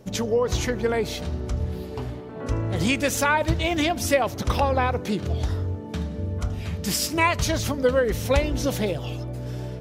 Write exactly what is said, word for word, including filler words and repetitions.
towards tribulation. And he decided in himself to call out a people, to snatch us from the very flames of hell.